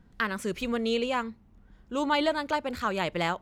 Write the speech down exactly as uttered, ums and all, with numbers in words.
อ่านหนังสือพิมพ์วันนี้หรือยังรู้ไหมเรื่องนั้นใกล้เป็นข่าวใหญ่ไปแล้ว